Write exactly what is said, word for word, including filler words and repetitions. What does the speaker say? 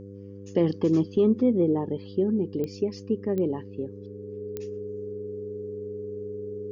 perteneciente de la región eclesiástica de Lacio.